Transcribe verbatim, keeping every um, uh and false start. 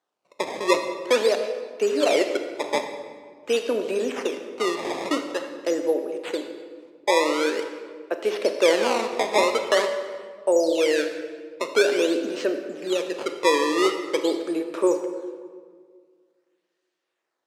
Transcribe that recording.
Ja, prøv her. Det her er altså... Det er ikke nogen lille ting. Det er en super alvorlig ting. Og, og det skal dommeren have det for. Og øh, dermed ligesom virke tilbage forhåbentlig på